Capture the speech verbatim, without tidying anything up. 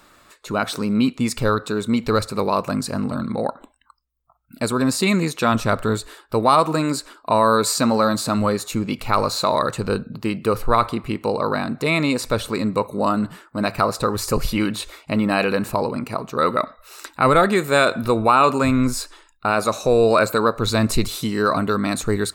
to actually meet these characters, meet the rest of the wildlings, and learn more. As we're going to see in these Jon chapters, the wildlings are similar in some ways to the khalasar, to the, the Dothraki people around Dany, especially in Book one, when that khalasar was still huge and united in following Khal Drogo. I would argue that the wildlings as a whole, as they're represented here under Mance Rayder's